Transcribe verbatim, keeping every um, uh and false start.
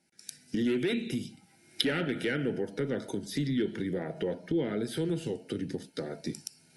Gli eventi chiave che hanno portato al Consiglio privato attuale sono sotto riportati.